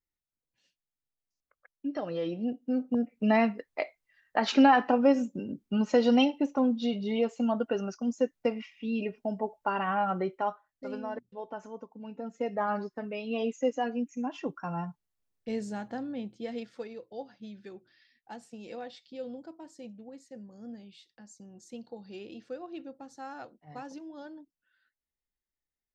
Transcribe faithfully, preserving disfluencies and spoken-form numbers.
Então, e aí, n n n né, eh, acho que não é talvez não seja nem questão de de ir acima do peso, mas como você teve filho, ficou um pouco parada e tal, talvez na hora Sim. de voltar, você voltou com muita ansiedade também, e aí você a gente se machuca, né. Exatamente. E aí foi horrível. Assim, eu acho que eu nunca passei duas semanas, assim, sem correr, e foi horrível passar É. quase um ano.